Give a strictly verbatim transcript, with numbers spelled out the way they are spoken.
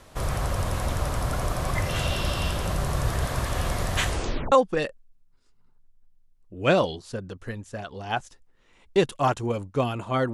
Help it. "Well," said the prince at last, "it ought to have gone hard